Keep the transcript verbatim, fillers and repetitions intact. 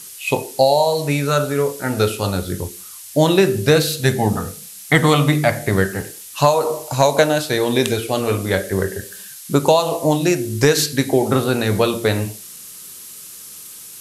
So all these are zero and this one is zero. Only this decoder, it will be activated. How, how can I say only this one will be activated? Because only this decoder's enable pin